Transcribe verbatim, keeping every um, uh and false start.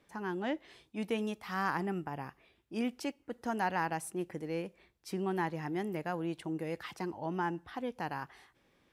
상황을 유대인이 다 아는 바라. 일찍부터 나를 알았으니 그들의 증언하려 하면 내가 우리 종교의 가장 엄한 팔을 따라